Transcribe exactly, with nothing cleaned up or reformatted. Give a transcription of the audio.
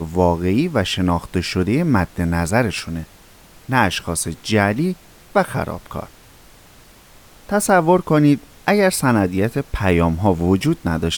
واقعی و شناخته شده مد نظرشونه، نه اشخاص جعلی و خرابکار. تصور کنید اگر سندیت پیام ها وجود نداشت